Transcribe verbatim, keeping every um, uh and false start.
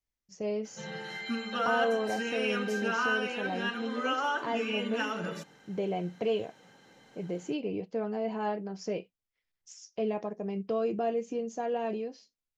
Entonces, ahora se deben ir sobresalar los mínimos al momento de la entrega. Es decir, ellos te van a dejar, no sé, el apartamento hoy vale cien salarios